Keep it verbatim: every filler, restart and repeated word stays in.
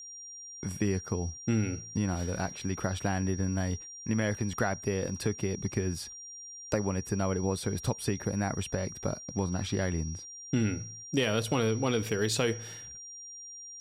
vehicle, mm. you know, that actually crash landed, and they the Americans grabbed it and took it because they wanted to know what it was. So it was top secret in that respect, but it wasn't actually aliens. Mm. Yeah, that's one of the, one of the theories. So